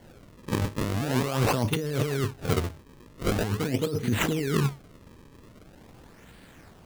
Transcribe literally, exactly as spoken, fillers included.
Jean-Pierre,